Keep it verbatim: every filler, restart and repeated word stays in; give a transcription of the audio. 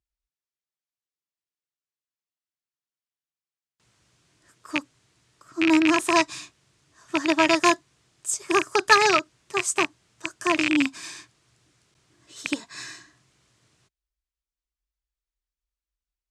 ご、ごめんなさい。我々が違う答えを出したばかりに。いえ。